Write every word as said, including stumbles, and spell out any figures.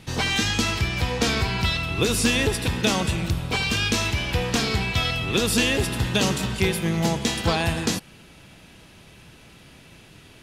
Little sister, don't you, little sister, don't you kiss me once or twice.